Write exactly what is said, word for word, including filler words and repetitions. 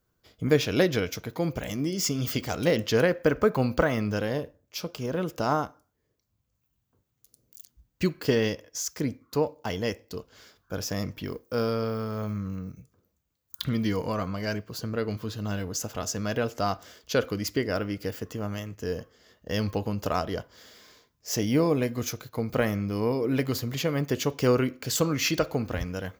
Invece leggere ciò che comprendi significa leggere per poi comprendere ciò che in realtà più che scritto hai letto. Per esempio, ehm, mio Dio, ora magari può sembrare confusionare questa frase, ma in realtà cerco di spiegarvi che effettivamente è un po' contraria. Se io leggo ciò che comprendo, leggo semplicemente ciò che, ho ri- che sono riuscito a comprendere.